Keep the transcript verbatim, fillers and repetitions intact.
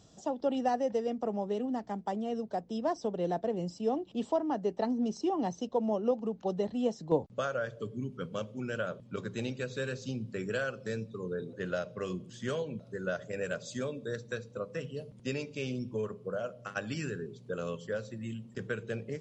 Las autoridades deben promover una campaña educativa sobre la prevención y formas de transmisión, así como los grupos de riesgo. Para estos grupos más vulnerables, lo que tienen que hacer es integrar dentro de, de la producción, de la generación de esta estrategia, tienen que incorporar a líderes de la sociedad civil que pertenecen